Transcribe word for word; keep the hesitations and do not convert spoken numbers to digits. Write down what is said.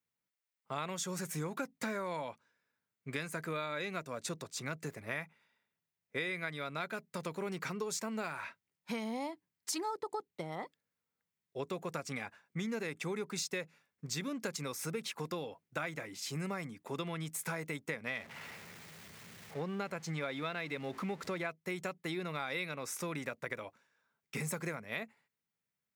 あの小説よかったよ。原作は映画とはちょっと違っててね。映画にはなかったところに感動したんだ。へえ、違うとこって？男たちがみんなで協力して自分たちのすべきことを代々死ぬ前に子供に伝えていったよね。女たちには言わないで黙々とやっていたっていうのが映画のストーリーだったけど、原作ではね、